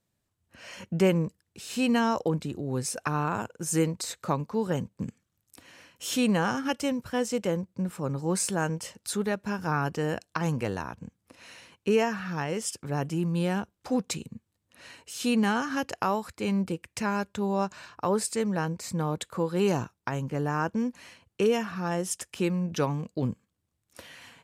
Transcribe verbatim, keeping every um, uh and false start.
Denn China und die U S A sind Konkurrenten. China hat den Präsidenten von Russland zu der Parade eingeladen. Er heißt Wladimir Putin. China hat auch den Diktator aus dem Land Nordkorea eingeladen. Er heißt Kim Jong-un.